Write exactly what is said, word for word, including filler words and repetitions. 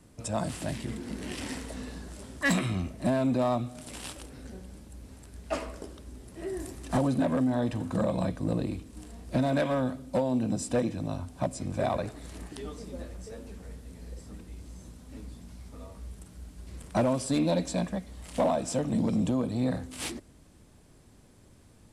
Time, thank you. And um, I was never married to a girl like Lily, and I never owned an estate in the Hudson Valley. You don't seem that eccentric or anything in some of these things you put on. I don't seem that eccentric? Well, I certainly wouldn't do it here.